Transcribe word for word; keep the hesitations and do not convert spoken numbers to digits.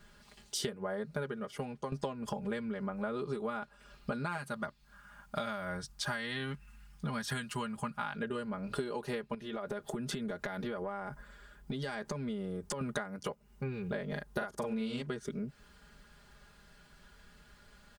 เขียนไว้น่าจะเป็นแบบช่วงต้นๆของเล่มเลยมั้งแล้วรู้สึกว่ามันน่าจะแบบเอ่อใช้เรียกว่าเชิญชวนคนอ่านได้ด้วยมั้งคือโอเคบางทีเราจะคุ้นชินกับการที่แบบว่านิยายต้องมีต้นกลางจบอะไรเงี้ยจากตรงนี้ไปถึง